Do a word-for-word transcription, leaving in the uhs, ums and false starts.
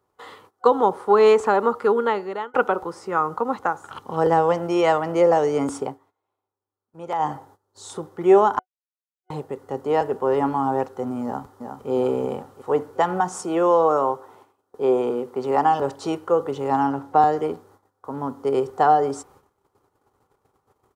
¿Cómo fue? Sabemos que hubo una gran repercusión. ¿Cómo estás? Hola, buen día, buen día a la audiencia. Mira, suplió a las expectativas que podíamos haber tenido. Eh, fue tan masivo eh, que llegaran los chicos, que llegaran los padres, como te estaba diciendo.